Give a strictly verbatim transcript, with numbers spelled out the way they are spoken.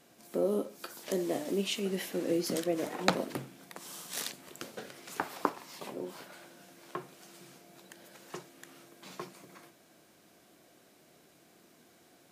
book, and uh, let me show you the photos that are in it. Hold on.